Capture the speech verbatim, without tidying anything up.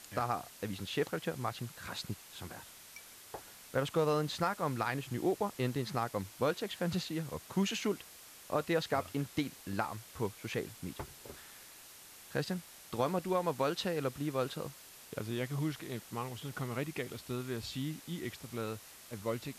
ja. der har avisens chefredaktør Martin Krasnik som vært. Hvad der skulle have været en snak om Leines nye opera, endte en snak om voldtægtsfantasier og kussesult, og det har skabt ja. en del larm på sociale medier. Christian, drømmer du om at voldtage eller blive voldtaget? Altså, jeg kan huske, at for mange år siden kom jeg rigtig galt afsted ved at sige i Ekstra Bladet, at voldtægt